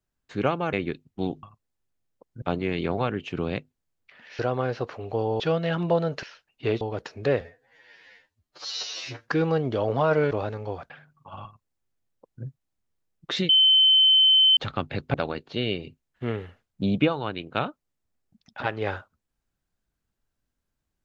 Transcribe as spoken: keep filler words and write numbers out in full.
드라마를 여- 뭐 아니면 영화를 주로 해? 드라마에서 본 거 전에 한 번은 예전 것 같은데 지금은 영화를 하는 것 같아요. 아, 그래? 혹시 잠깐 백파라고 했지? 음, 이병헌인가? 아니야.